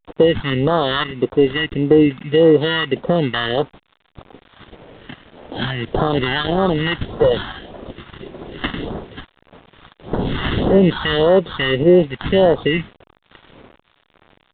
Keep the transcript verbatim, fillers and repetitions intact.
especially knives, because they can be very hard to come by. I tied around and mixed the inside, so here's the chassis.